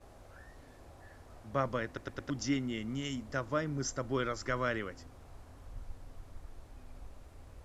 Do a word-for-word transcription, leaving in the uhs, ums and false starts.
Баба, это худение, ней, давай мы с тобой разговаривать.